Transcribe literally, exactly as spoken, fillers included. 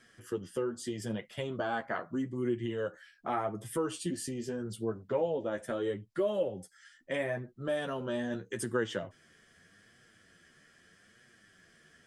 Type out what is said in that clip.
for the third season. It came back, got rebooted here. Uh, but the first two seasons were gold, I tell you, gold. And man, oh man, it's a great show.